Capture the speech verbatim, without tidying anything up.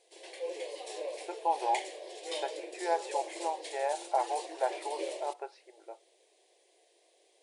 Cependant, sa situation financière a rendu la chose impossible.